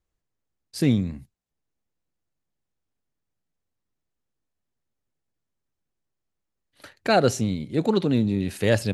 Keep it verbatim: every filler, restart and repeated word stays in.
Sim, cara, assim, eu quando eu tô indo de festa,